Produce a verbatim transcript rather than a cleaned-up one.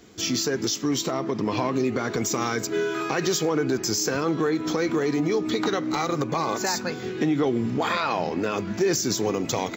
She said the spruce top with the mahogany back and sides. I just wanted it to sound great, play great, and you'll pick it up out of the box. Exactly. And you go, wow, now this is what I'm talking about.